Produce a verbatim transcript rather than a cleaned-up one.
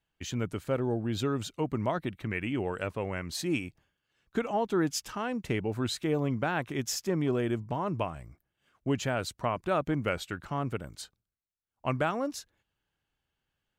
that the Federal Reserve's Open Market Committee, or F O M C, could alter its timetable for scaling back its stimulative bond buying, which has propped up investor confidence. On balance,